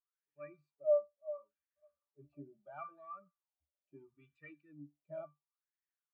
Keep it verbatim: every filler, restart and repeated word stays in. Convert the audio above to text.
place uh, uh, into Babylon to be taken cap